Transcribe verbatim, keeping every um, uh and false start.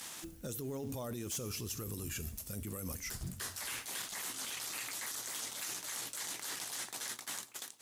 as the World Party of Socialist Revolution. Thank you very much.